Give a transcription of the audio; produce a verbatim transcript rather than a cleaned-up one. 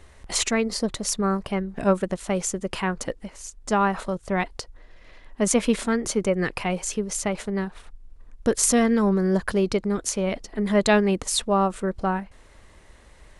A strange sort of smile came over the face of the Count at this direful threat, as if he fancied in that case he was safe enough. But Sir Norman luckily did not see it, and heard only the suave reply.